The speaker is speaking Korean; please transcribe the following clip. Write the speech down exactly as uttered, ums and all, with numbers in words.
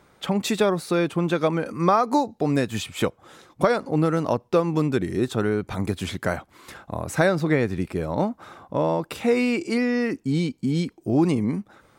청취자로서의 존재감을 마구 뽐내주십시오. 과연 오늘은 어떤 분들이 저를 반겨주실까요? 어, 사연 소개해드릴게요. 어, 케이 일이이오 님